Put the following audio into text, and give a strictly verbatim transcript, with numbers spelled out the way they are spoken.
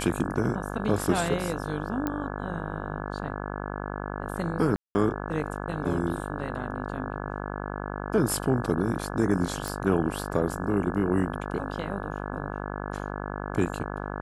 şekilde aslında bir hikaye yazıyoruz ama e, şey senin evet, direktiflerin doğrultusunda e, ilerleyeceğim gibi. Yani spontane işte ne gelişir ne olursa tarzında öyle bir oyun gibi. Okey olur olur. Peki.